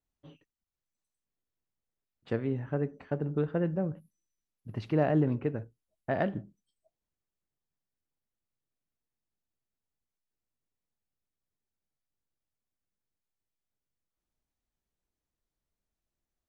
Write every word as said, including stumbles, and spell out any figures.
تشافي خد خد الب- خد الدوري بتشكيله اقل من كده. اقل.